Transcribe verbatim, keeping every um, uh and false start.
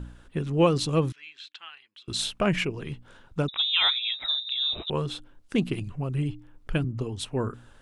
It was of these times especially that was thinking when he penned those words.